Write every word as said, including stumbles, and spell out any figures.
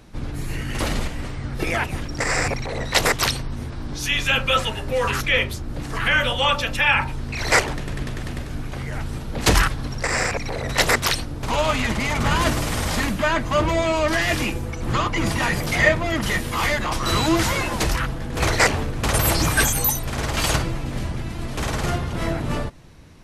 Seize that vessel before it escapes. Prepare to launch attack. Oh, you hear that? She's back for more already. Don't these guys ever get tired of losing?